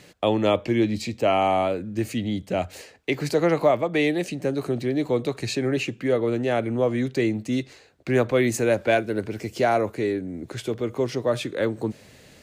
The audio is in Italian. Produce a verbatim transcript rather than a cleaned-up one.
a una periodicità definita, e questa cosa qua va bene fin tanto che non ti rendi conto che se non riesci più a guadagnare nuovi utenti prima o poi inizierai a perdere, perché è chiaro che questo percorso qua è un